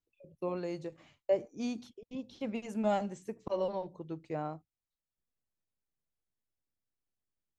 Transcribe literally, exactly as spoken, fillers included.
Çok zorlayıcı. Ya iyi ki, iyi ki biz mühendislik falan okuduk ya.